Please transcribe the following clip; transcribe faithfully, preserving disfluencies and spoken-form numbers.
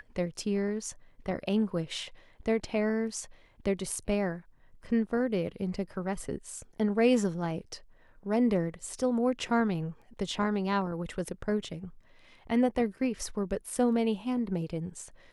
their tears, their anguish, their terrors, their despair, converted into caresses and rays of light, rendered still more charming the charming hour which was approaching, and that their griefs were but so many handmaidens,